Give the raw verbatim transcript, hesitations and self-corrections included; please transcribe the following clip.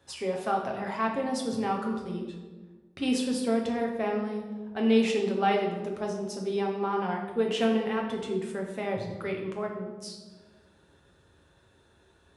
Austria felt that her happiness was now complete. Peace restored to her family, a nation delighted with the presence of a young monarch who had shown an aptitude for affairs of great importance.